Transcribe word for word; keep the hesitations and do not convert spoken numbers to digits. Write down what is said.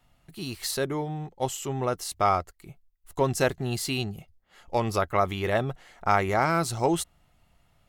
Takých sedm, osm let zpátky, v koncertní síni. On za klavírem a já s host...